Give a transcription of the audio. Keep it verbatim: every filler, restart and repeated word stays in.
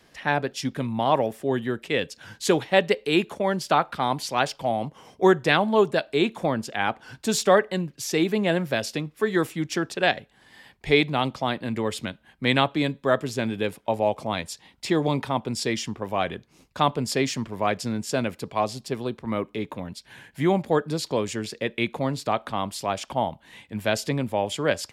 habits you can model for your kids. So head to acorns.com slash calm or download the Acorns app to start in saving and investing for your future today. Paid non-client endorsement. May not be representative of all clients. Tier one compensation provided. Compensation provides an incentive to positively promote Acorns. View important disclosures at acorns.com slash calm. Investing involves risk.